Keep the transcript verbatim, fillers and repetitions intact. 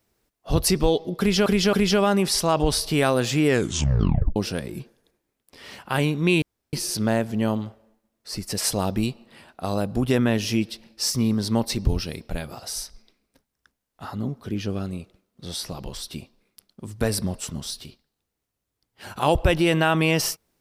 Hoci bol ukrižo, križo, križovaný v slabosti, ale žije z Božej. Aj my sme v ňom síce slabí, ale budeme žiť s ním z moci Božej pre vás. Áno, ukrižovaný zo slabosti, v bezmocnosti. A opäť je na mieste